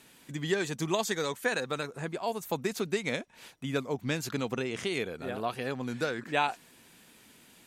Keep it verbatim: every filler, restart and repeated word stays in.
dubieus. En toen las ik het ook verder. Maar dan heb je altijd van dit soort dingen die dan ook mensen kunnen op reageren. Nou, ja. Dan lag je helemaal in deuk. Ja.